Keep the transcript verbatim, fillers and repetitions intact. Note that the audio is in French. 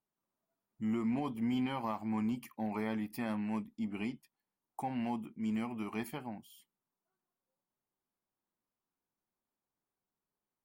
Le mode mineur harmonique en réalité un mode hybride, comme mode mineur de référence.